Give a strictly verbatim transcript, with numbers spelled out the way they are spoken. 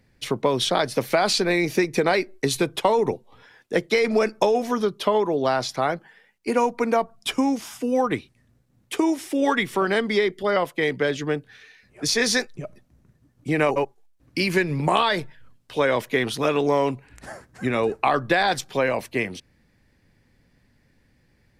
for both sides. The fascinating thing tonight is the total. That game went over the total last time. It opened up two forty. two forty for an N B A playoff game, Benjamin. Yep. This isn't, yep. you know, even my playoff games, let alone, you know, our dad's playoff games.